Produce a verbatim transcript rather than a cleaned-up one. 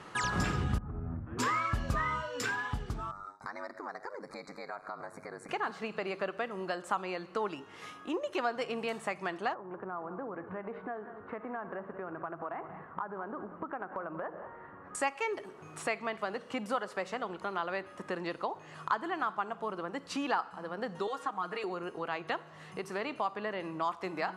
அனைவருக்கும் வணக்கம். இது K two K dot com ரசிக்க ரசிக்க நான் ஸ்ரீ பெரிய கருப்பன், உங்கள் சமையல் தோழி. இன்னைக்கு வந்து இந்தியன் செக்மெண்ட்ல உங்களுக்கு நான் வந்து ஒரு ட்ரெடிஷ்னல் செட்டிநாட் ரெசிபி ஒன்று பண்ண போறேன். அது வந்து உப்பு கண குழம்பு. செகண்ட் செக்மெண்ட் வந்து கிட்ஸோட ஸ்பெஷல், உங்களுக்கு நான் நல்லாவே தெரிஞ்சிருக்கும். அதில் நான் பண்ண போகிறது வந்து சீலா. அது வந்து தோசை மாதிரி ஒரு ஒரு item. It's very popular in north India.